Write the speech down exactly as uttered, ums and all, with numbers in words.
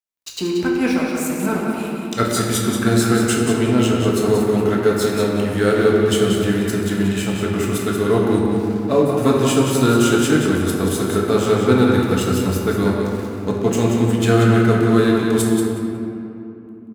Ci papieżowi seniorowie. Arcybiskup z Gdańska przypomina, że pracował w Kongregacji Nauki Wiary od tysiąc dziewięćset dziewięćdziesiątego szóstego roku, a od dwa tysiące trzeciego został sekretarzem Benedykta szesnastego. Od początku widziałem, jaka była jego posłuszność.